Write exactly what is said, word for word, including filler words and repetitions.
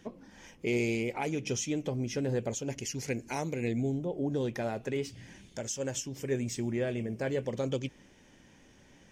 Eh, hay ochocientos millones de personas que sufren hambre en el mundo, uno de cada tres personas sufre de inseguridad alimentaria, por tanto